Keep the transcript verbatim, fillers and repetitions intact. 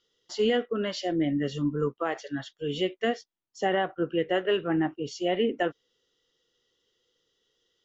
La informació i el coneixement desenvolupats en els projectes serà propietat del beneficiari del projecte.